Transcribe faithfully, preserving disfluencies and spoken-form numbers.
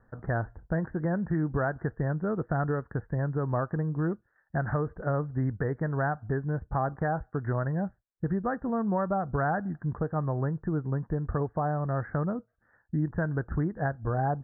podcast. Thanks again to Brad Costanzo, the founder of Costanzo Marketing Group and host of the Bacon Wrap Business Podcast, for joining us. If you'd like to learn more about Brad, you can click on the link to his LinkedIn profile in our show notes. You can send him a tweet at Brad